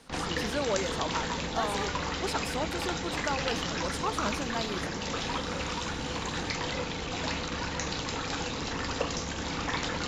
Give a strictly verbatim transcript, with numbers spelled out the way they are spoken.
其实我也超怕冷，但是我小时候就是不知道为什么，我超喜欢圣诞夜景。